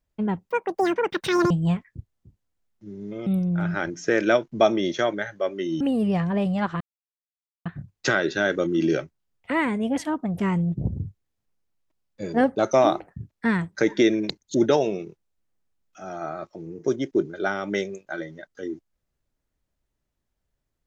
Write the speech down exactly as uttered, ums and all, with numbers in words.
เป็นแบบพวกก๋วยเตี๋ยวพวกแบบผัดไทยอะไรอย่างเงี้ยอืมอือาหารมเส้นแล้วบะหมี่ชอบไหมบะหมี่หมี่เหลืองอะไรอย่างเงี้ยเหรอคะใช่ใช่บะหมี่เหลืองอ่านี่ก็ชอบเหมือนกันเออแล้วแล้วก็พี่อ่าเคยกินอูด้งอ่าของพวกญี่ปุ่นราเมงอะไรเงี้ยเคย